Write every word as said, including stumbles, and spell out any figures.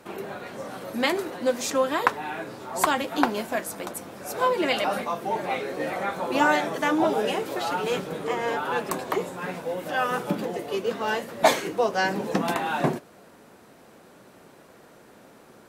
Men når du slår her, så er det ingen følelsesplikt, som er veldig, veldig bra. Vi har, det er mange forskjellige eh, produkter fra Kentucky. De har både